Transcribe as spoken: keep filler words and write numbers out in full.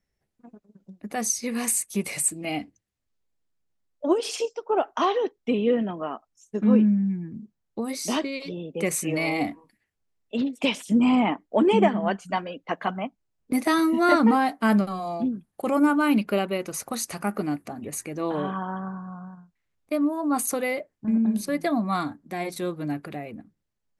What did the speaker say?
私は好きですね。美味しいところあるっていうのがすうごいん。美味ラッしいでキーですね。よ。いいですね。お値段はうん。ちなみに高め？値段は、ま、あの、うん。コロナ前に比べると少し高くなったんですけど、ああ、でも、まあ、それ、うん、うん、それでもまあ、大丈夫なくらいの。